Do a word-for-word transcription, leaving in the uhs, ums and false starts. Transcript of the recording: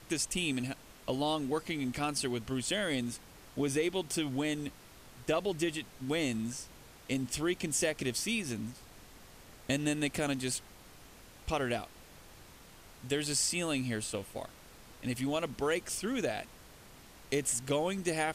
this team, and along working in concert with Bruce Arians, was able to win double-digit wins in three consecutive seasons, and then they kind of just puttered out. There's a ceiling here so far. And if you want to break through that, it's going to have